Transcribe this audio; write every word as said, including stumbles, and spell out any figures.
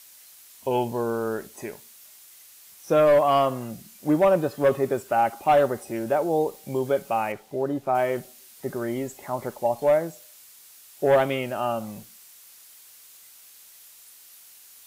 over two. So um, we want to just rotate this back pi over two. That will move it by forty-five degrees counterclockwise. Or I mean, um,